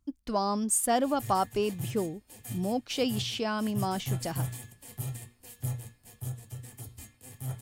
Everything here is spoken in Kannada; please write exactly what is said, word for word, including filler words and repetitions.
ತ್ವಾಂ ಸರ್ವ ಪಾಪೇಭ್ಯೋ ಮೋಕ್ಷಯಿಷ್ಯಾಮಿ ಮಾ ಶುಚಃ।